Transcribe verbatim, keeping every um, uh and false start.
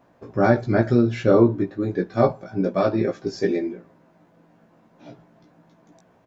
Bright metal showed between the top and the body of the cylinder.